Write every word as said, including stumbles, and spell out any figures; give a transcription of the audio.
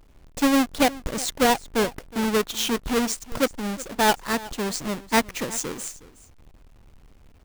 Tilly kept a scrapbook in which she pasted clippings about actors and actresses.